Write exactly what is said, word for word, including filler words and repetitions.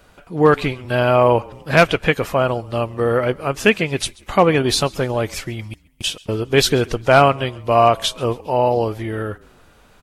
working now. I have to pick a final number. I, I'm thinking it's probably going to be something like three meters. So that basically, that the bounding box of all of your